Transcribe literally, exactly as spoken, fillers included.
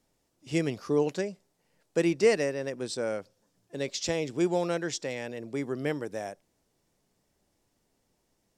human cruelty, but he did it, and it was a, an exchange we won't understand, and we remember that.